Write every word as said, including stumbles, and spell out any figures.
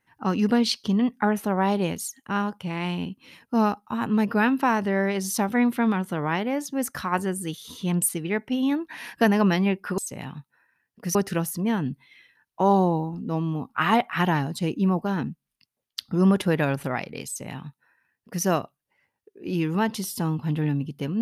어 유발시키는 arthritis. 오케이. 어 아 "My grandfather is suffering from arthritis which causes him severe pain." 그러니까 내가 만약에 그거 어요. 그거 들었으면 어 너무 알 알아요. 저희 이모가 rheumatoid arthritis예요. 그래서 이 류마티성 관절염이기 때문에